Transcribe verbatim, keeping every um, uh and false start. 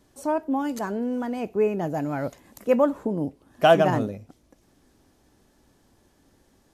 ওচৰত মই গান মানে একোৱেই নাজানো আৰু কেৱল শুনো কাৰ গান ভাল লাগে